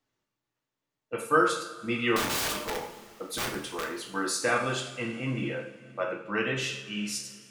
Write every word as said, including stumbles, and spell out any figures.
The first meteorological observatories were established in India by the British East